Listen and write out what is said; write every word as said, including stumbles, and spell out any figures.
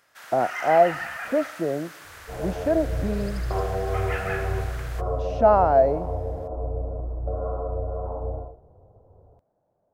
uh, as Christians, we shouldn't be shy